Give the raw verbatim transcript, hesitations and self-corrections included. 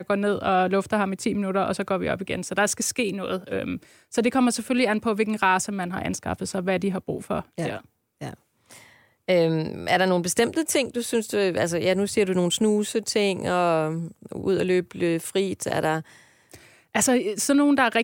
går ned og lufter ham i ti minutter, og så går vi op igen. Så der skal ske noget. Øhm, så det kommer selvfølgelig an på, hvilken race man har anskaffet sig, hvad de har brug for. Ja. Ja. Ja. Øhm, er der nogle bestemte ting, du synes, du, altså ja, nu siger du nogle snuse ting, og ud og løbe frit, er der... Altså, sådan nogle, der er